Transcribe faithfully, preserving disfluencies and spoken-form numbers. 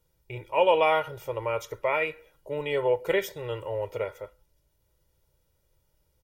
Yn alle lagen fan de maatskippij koene je wol kristenen oantreffe.